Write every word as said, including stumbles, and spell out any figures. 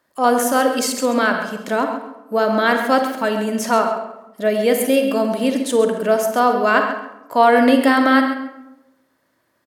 ulcer स्ट्रोमाभित्र वा मार्फत फैलिन्छ र यसले गम्भीर चोटग्रस्त वा कर्णिकामा